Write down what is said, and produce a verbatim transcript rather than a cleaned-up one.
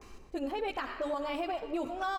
ถึงให้ไปกักตัวไงให้ไปอยู่ข้างนอก